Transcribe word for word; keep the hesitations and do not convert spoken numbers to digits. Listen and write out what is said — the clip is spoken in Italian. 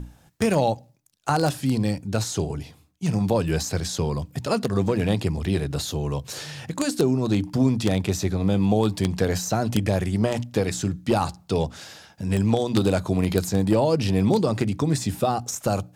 Però alla fine da soli. Io non voglio essere solo e tra l'altro non voglio neanche morire da solo. E questo è uno dei punti anche secondo me molto interessanti da rimettere sul piatto nel mondo della comunicazione di oggi, nel mondo anche di come si fa startup